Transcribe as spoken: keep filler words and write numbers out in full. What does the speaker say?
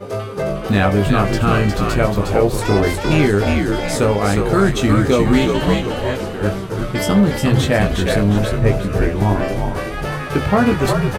Now, there's not time to tell the whole story here, so I encourage you to go read it. It's only ten chapters and won't take you very long. The part of this